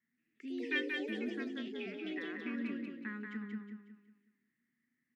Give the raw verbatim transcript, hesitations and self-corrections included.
知識小心翼翼打開麵包鐘